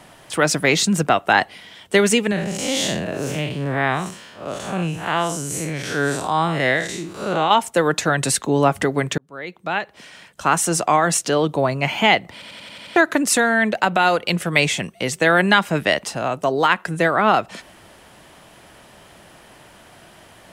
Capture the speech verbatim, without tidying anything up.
reservations about that. There was even a on there off the return to school after winter break, but classes are still going ahead. They're concerned about information. Is there enough of it? Uh, the lack thereof.